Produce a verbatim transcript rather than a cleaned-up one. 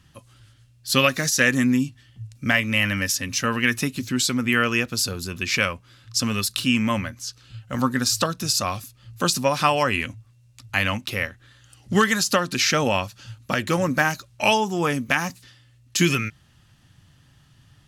So like I said in the magnanimous intro, we're going to take you through some of the early episodes of the show, some of those key moments. And we're going to start this off. First of all, how are you? I don't care. We're going to start the show off by going back all the way back to the